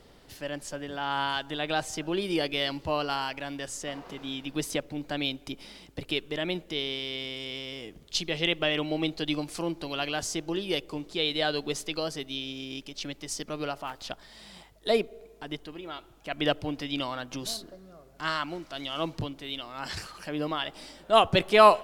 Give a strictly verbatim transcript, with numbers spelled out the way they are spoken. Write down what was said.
differenza della, della classe politica, che è un po' la grande assente di, di questi appuntamenti, perché veramente ci piacerebbe avere un momento di confronto con la classe politica e con chi ha ideato queste cose, di, che ci mettesse proprio la faccia. Lei ha detto prima che abita a Ponte di Nona, giusto? Montagnola. Ah, Montagnola, non Ponte di Nona, ho capito male. No, perché ho,